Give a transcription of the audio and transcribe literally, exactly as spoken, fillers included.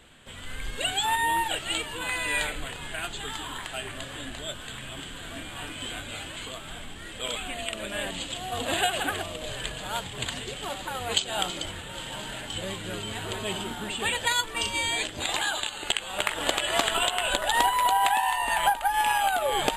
Thank you. Appreciate it. What about me?